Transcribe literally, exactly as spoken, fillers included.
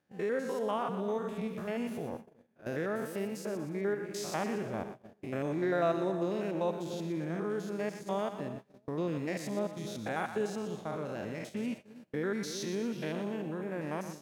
there's a lot more to be praying for. Uh, there are things that we're excited about. You know, we're uh, more willing to welcome some new members next month, and we're willing next month to do some baptisms. We'll talk about that next week. Very soon, gentlemen, we're going to announce